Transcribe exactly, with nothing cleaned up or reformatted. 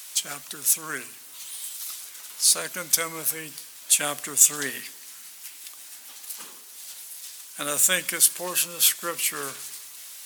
chapter three. Second Timothy chapter three. And I think this portion of Scripture